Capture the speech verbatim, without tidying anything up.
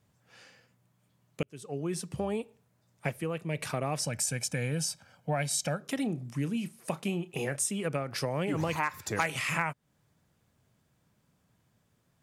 But there's always a point, I feel like my cutoff's like six days, where I start getting really fucking antsy about drawing. You I'm like, have to. I have